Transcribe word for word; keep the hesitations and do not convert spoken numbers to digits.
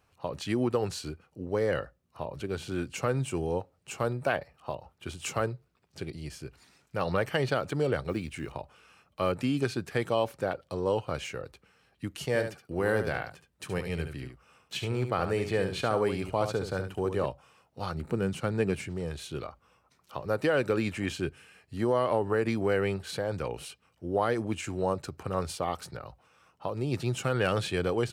好，及物动词 wear， 好，这个是穿着、穿戴，好，就是穿这个意思。那我们来看一下，这边有两个例句哈。呃，第一个是 take off that aloha shirt. You can't wear that to an interview. 请你把那件夏威夷花衬衫脱掉。哇，你不能穿那个去面试了。好，那第二个例句是 You are already wearing sandals. Why would you want to put on socks now? 好，你已经穿凉鞋了，为